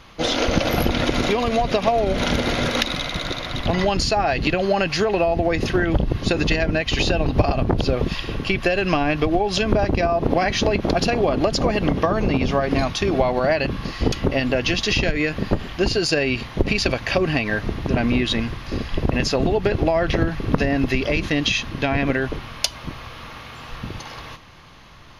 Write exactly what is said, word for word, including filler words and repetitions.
You only want the hole on one side. You don't want to drill it all the way through so that you have an extra set on the bottom. So keep that in mind. But we'll zoom back out. Well, actually, I tell you what, let's go ahead and burn these right now too while we're at it. And uh, just to show you, this is a piece of a coat hanger that I'm using, and it's a little bit larger than the eighth inch diameter